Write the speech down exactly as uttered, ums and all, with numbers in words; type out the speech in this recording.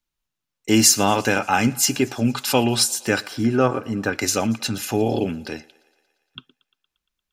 Es war der einzige Punktverlust der Kieler in der gesamten Vorrunde.